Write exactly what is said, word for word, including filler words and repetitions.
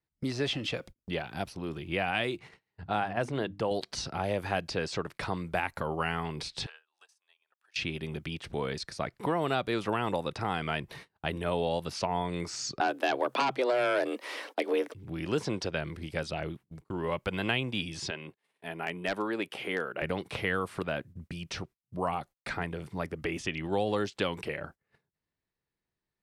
musicianship. Yeah, absolutely. Yeah, I uh, as an adult, I have had to sort of come back around to listening and appreciating the Beach Boys, because like growing up, it was around all the time. I I know all the songs uh, that were popular, and like we we listened to them because I grew up in the nineties, and and I never really cared. I don't care for that beach rock kind of like the Bay City Rollers. Don't care.